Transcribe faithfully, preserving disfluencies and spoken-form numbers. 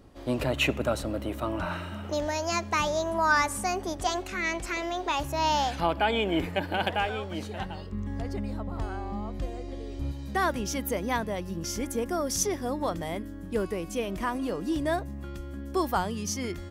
应该去不到什么地方了。你们要答应我，身体健康，长命百岁。好，答应你，答应你。来这里好不好？飞来这里。到底是怎样的饮食结构适合我们，又对健康有益呢？不妨一试。